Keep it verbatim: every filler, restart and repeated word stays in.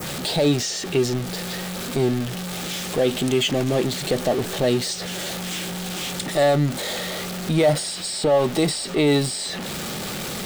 case isn't in great condition. I might need to get that replaced. Um, yes, so this is